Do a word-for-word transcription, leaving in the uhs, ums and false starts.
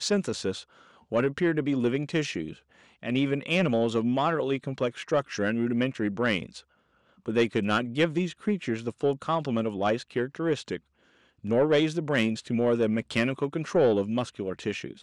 synthesis what appear to be living tissues, and even animals of moderately complex structure and rudimentary brains. But they could not give these creatures the full complement of life's characteristic, nor raise the brains to more than mechanical control of muscular tissues.